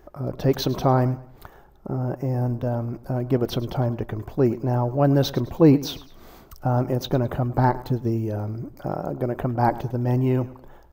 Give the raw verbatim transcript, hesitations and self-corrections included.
uh, take some time uh, and um, uh, give it some time to complete. Now, when this completes, um, it's going to come back to the um, uh, going to come back to the menu.